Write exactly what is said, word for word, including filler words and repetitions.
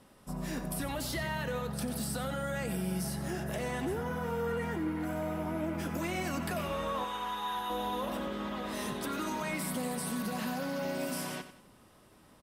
Till my shadow turns to sun rays, and on and on we'll go, through the wastelands, through the highways.